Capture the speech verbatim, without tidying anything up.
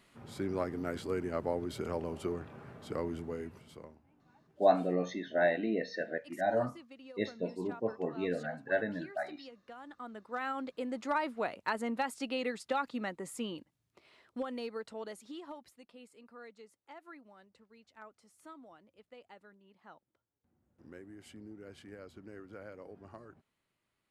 Seems like a nice lady. I've always said hello to her. She always waved, so. Cuando los israelíes se retiraron, estos grupos volvieron a entrar en el país. One neighbor told us he hopes the case encourages everyone to reach out to someone if they ever need help. Maybe if she knew that she had some neighbors that had an open heart.